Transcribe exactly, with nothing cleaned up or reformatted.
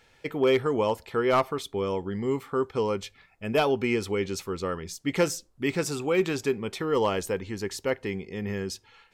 take away her wealth, carry off her spoil, remove her pillage, and that will be his wages for his armies. Because because his wages didn't materialize that he was expecting in his